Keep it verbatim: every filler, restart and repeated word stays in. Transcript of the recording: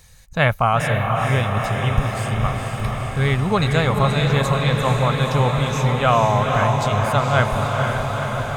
在发生，因为你的体力不支嘛。所以如果你真的有发生一些充电状况，那就必须要赶紧上 app